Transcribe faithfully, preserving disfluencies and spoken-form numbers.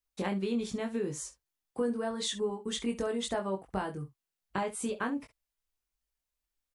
Ein wenig nervös. Quando ela chegou, o escritório estava ocupado. Als sie an